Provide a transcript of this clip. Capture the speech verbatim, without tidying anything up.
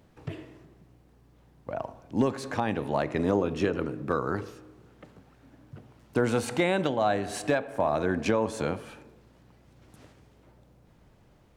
Well, it looks kind of like an illegitimate birth. There's a scandalized stepfather, Joseph.